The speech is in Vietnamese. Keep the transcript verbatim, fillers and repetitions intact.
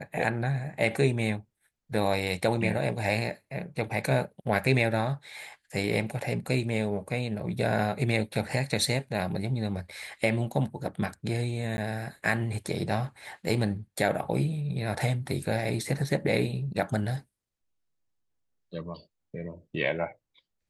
anh á, em có email, rồi trong email đó em có thể em- trong phải có ngoài cái email đó thì em có thêm cái email, một cái nội do email cho khác cho sếp, là mình giống như là mình em muốn có một cuộc gặp mặt với à, anh hay chị đó để mình trao đổi nào thêm, thì có thể sếp sếp để gặp mình đó. Dạ vâng, dạ vâng, dạ rồi.